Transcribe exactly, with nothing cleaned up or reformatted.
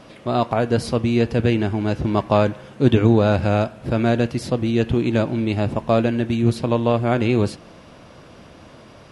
وأقعد الصبية بينهما ثم قال ادعواها، فمالت الصبية إلى أمها، فقال النبي صلى الله عليه وسلم